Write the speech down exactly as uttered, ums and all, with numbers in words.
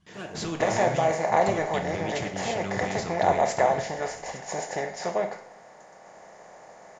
Deshalb weisen einige Kollegen legitime Kritiken am afghanischen Justizsystem zurück.